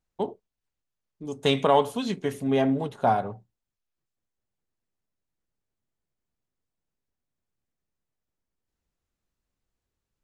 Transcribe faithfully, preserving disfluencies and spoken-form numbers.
Não tem pra onde fugir. Perfume é muito caro.